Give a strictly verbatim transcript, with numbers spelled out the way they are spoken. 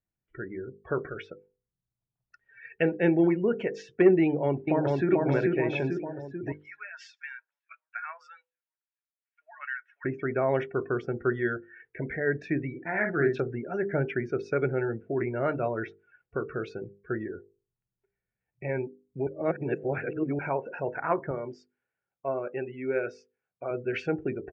per year per person. And and when we look at spending on pharmaceutical on medications, pharmaceutical, the U S spent one thousand four hundred forty-three dollars per person per year compared to the average of the other countries of seven hundred forty-nine dollars per person per year. And when looking at health, health outcomes uh, in the U S, uh, they're simply the